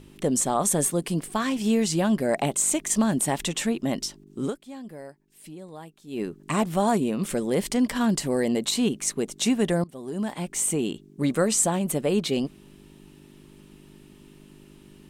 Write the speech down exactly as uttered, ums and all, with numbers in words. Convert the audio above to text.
themselves as looking five years younger at six months after treatment. Look younger, feel like you. Add volume for lift and contour in the cheeks with Juvederm Voluma X C. Reverse signs of aging.